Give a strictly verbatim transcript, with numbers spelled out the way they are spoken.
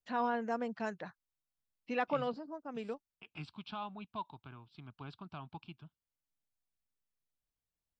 Esa banda me encanta. ¿Sí la Es, conoces, Juan Camilo? he he escuchado muy poco, pero si me puedes contar un poquito.